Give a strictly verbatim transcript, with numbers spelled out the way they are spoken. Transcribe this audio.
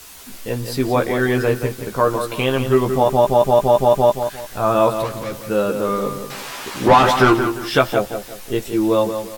and see what areas I think the Cardinals can improve upon. Uh, I'll talk about the, the roster shuffle, if you will.